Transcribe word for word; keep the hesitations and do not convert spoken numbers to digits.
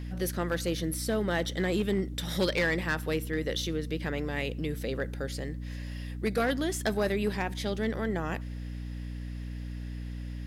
this conversation so much, and I even told Erin halfway through that she was becoming my new favorite person. Regardless of whether you have children or not,